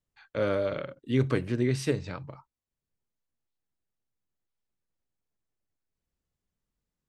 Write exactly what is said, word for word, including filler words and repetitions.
呃一个本质的一个现象吧。